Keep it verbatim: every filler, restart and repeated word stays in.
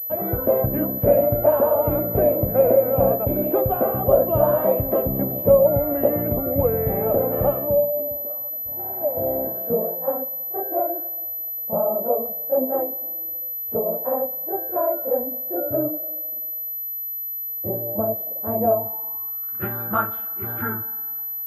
This much I know, this much is true.